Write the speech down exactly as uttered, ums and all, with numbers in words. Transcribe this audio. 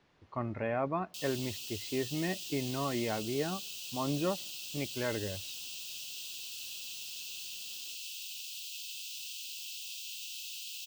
Conreava el misticisme i no hi havia monjos ni clergues.